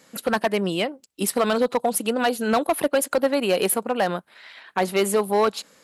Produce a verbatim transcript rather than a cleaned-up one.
Tipo, na academia, isso pelo menos eu tô conseguindo, mas não com a frequência que eu deveria. Esse é o problema. Às vezes eu vou,